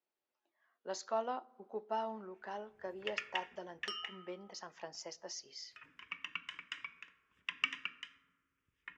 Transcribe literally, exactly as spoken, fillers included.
L'escola ocupà un local que havia estat de l'antic convent de Sant Francesc d'Assís.